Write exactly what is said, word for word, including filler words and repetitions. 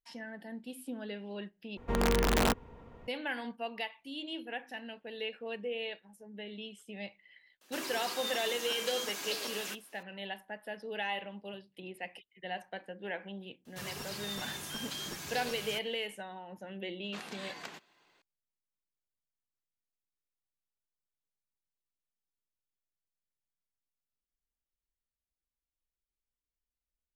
affascinano tantissimo le volpi. Sembrano un po' gattini, però hanno quelle code, ma sono bellissime. Purtroppo però le vedo perché ci rovistano nella spazzatura e rompono tutti i sacchetti della spazzatura, quindi non è proprio il massimo. Però vederle sono son bellissime.